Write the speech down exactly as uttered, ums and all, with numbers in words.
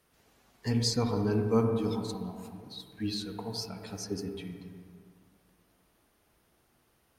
Elle sort un album durant son enfance puis se consacre à ses études.